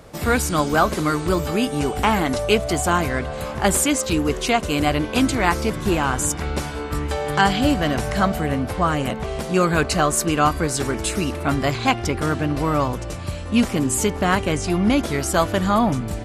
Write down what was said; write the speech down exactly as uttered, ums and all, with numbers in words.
Personal welcomer will greet you and, if desired, assist you with check-in at an interactive kiosk. A haven of comfort and quiet, your hotel suite offers a retreat from the hectic urban world. You can sit back as you make yourself at home.